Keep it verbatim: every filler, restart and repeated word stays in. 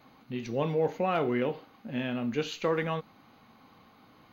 Needs one more flywheel, and I'm just starting on